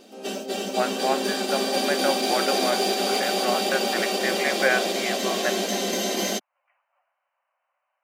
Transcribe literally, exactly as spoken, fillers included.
One causes the movement of water molecules and process selectively by the above method.